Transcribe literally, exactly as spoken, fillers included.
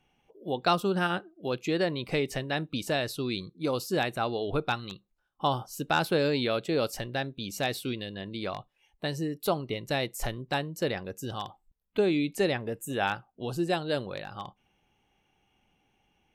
我告诉他，我觉得你可以承担比赛的输赢，有事来找我，我会帮你。哦，十八岁而已哦，就有承担比赛输赢的能力哦。但是重点在承担这两个字哈、哦。对于这两个字啊，我是这样认为啦哈、哦。